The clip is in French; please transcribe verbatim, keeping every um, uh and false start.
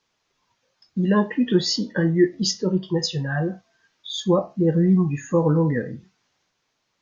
Il inclut aussi un lieu historique national, soit les ruines du fort Longueuil.